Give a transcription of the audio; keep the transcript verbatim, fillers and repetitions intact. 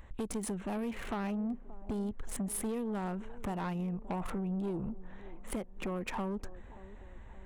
It is a very fine, deep, sincere love that I am offering you," said George Holt.